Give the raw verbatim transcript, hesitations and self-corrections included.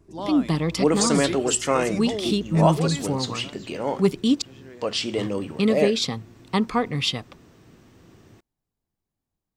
better technology. What if Samantha was trying we to keep keep you off this one so she could get on? With each but she didn't know you were innovation there. And partnership.